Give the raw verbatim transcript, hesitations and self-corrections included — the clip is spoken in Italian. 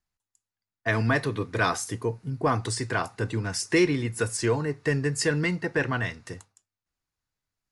È un metodo drastico in quanto si tratta di una sterilizzazione tendenzialmente permanente.